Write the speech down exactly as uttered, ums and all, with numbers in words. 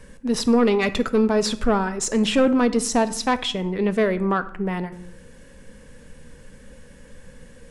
This morning I took them by surprise and showed my dissatisfaction in a very marked manner.